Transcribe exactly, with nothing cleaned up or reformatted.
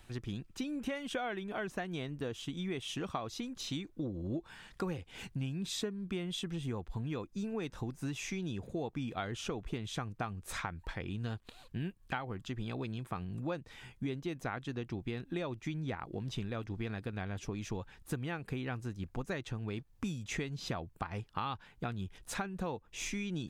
我是平，今天是二零二三年的十一月十号星期五。各位，您身边是不是有朋友因为投资虚拟货币而受骗上当惨赔呢？嗯，待会儿志平要为您访问远见杂志的主编廖君雅，我们请廖主编来跟大家说一说，怎么样可以让自己不再成为币圈小白啊？要你参透虚拟